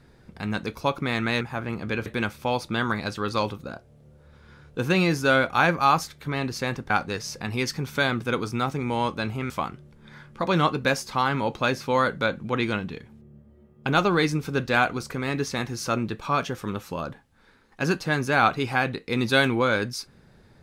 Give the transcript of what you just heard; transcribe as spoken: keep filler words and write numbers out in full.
and that the Clockman may have having a bit of been a false memory as a result of that. The thing is though, I've asked Commander Santa about this, and he has confirmed that it was nothing more than him fun. Probably not the best time or place for it, but what are you gonna do? Another reason for the doubt was Commander Santa's sudden departure from the Flood. As it turns out, he had, in his own words,